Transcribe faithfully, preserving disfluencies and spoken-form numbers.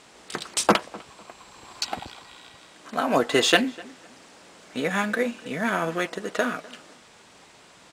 Hello, Mortician. Are you hungry? You're all the way to the top.